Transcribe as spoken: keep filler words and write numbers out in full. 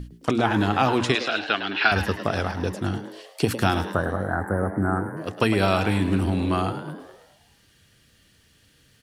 طلعنا أول شيء سألتهم عن حالة الطائرة حقتنا، كيف كانت طائرة يعني طائرتنا، الطيارين منهم